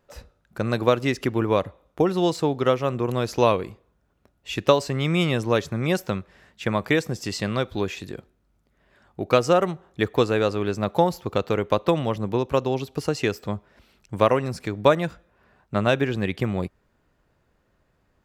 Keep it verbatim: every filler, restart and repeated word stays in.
Конногвардейский бульвар пользовался у горожан дурной славой. Считался не менее злачным местом, чем окрестности Сенной площади. У казарм легко завязывали знакомства, которые потом можно было продолжить по соседству, в воронинских банях на набережной реки Мойки.